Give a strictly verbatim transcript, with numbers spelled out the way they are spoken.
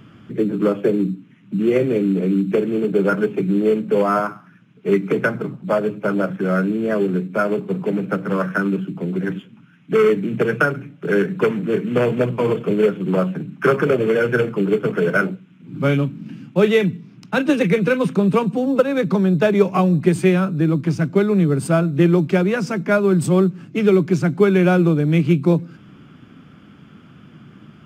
Ellos lo hacen bien en, en términos de darle seguimiento a eh, qué tan preocupada está la ciudadanía o el Estado por cómo está trabajando su Congreso. Eh, interesante, eh, con, eh, no, no todos los congresos lo hacen. Creo que lo debería hacer el Congreso Federal. Bueno, oye, antes de que entremos con Trump, un breve comentario, aunque sea, de lo que sacó el Universal, de lo que había sacado el Sol y de lo que sacó el Heraldo de México.